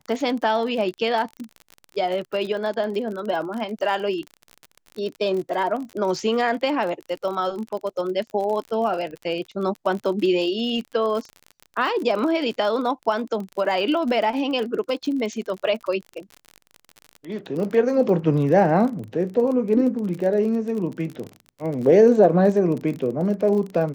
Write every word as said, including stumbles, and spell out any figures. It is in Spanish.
sentado, vieja, y quedaste. Ya después Jonathan dijo, no, vamos a entrarlo y, y te entraron, no sin antes haberte tomado un pocotón de fotos, haberte hecho unos cuantos videitos. Ay, ya hemos editado unos cuantos, por ahí los verás en el grupo de Chismecito Fresco, ¿viste? Sí, ustedes no pierden oportunidad, ¿eh? Ustedes todo lo quieren publicar ahí en ese grupito. No, voy a desarmar ese grupito, no me está gustando.